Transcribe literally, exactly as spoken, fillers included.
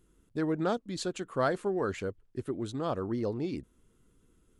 There would not be such a cry for worship if it was not a real need.